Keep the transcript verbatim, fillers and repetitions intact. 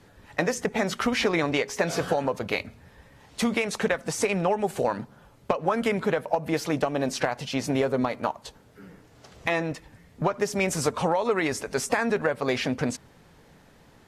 And this depends crucially on the extensive form of a game. Two games could have the same normal form, but one game could have obviously dominant strategies and the other might not. And what this means as a corollary is that the standard revelation principle